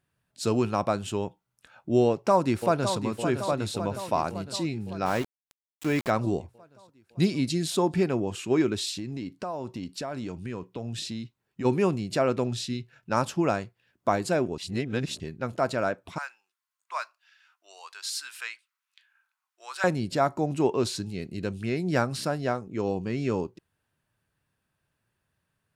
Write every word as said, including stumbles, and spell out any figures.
责问拉班说：我到底犯了什么罪，犯了什么法，你竟来追赶我？你已经收骗了我所有的行李，到底家里有没有东西？有没有你家的东西？拿出来摆在我面前，让大家来判断我的是非。我在你家工作二十年，你的绵羊、山羊有没有？